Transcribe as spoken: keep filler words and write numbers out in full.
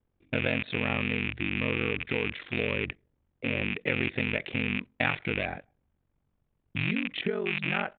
events surrounding the murder of George Floyd and everything that came after that, you chose not